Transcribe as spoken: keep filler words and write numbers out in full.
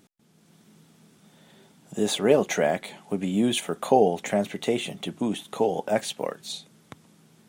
This rail track would be used for coal transportation to boost coal exports.